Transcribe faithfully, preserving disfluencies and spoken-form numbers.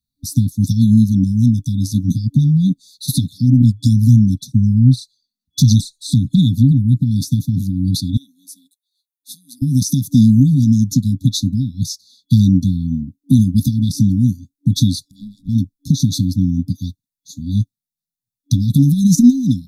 stuff without you even knowing that that is even happening now. So it's like, how do we give them the tools to just say, hey, if you're going to weaponize stuff off of your website anyways, like, here's all the stuff that you really need to go pitch your boss, and, um, you know, without us in the way, which is, you know, push yourselves in the way, but like, sorry, they're not going to invite us in there now.